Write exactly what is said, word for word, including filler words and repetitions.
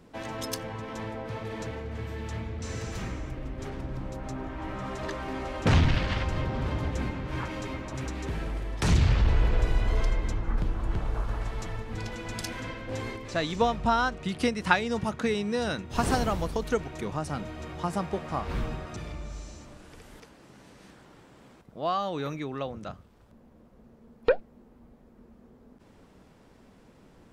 자, 이번 판 빅캔디 다이노 파크에 있는 화산을 한번 터뜨려 볼게요. 화산 화산 폭파. 와우, 연기 올라온다.